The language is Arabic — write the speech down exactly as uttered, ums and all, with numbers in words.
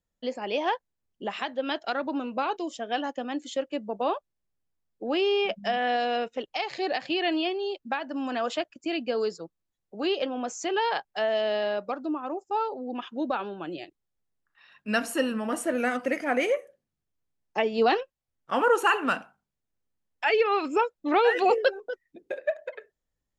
جلس عليها لحد ما اتقربوا من بعض، وشغلها كمان في شركة باباه. وفي الآخر أخيرا يعني بعد مناوشات كتير اتجوزوا. والممثلة آه، برضو معروفة ومحبوبة عموما يعني. نفس الممثل اللي انا قلت لك عليه. أيوة. عمر وسلمى. أيوة بالظبط، برافو.